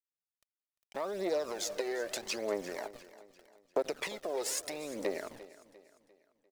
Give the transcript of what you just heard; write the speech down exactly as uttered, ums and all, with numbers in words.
None of the others dared to join them, but the people esteemed them.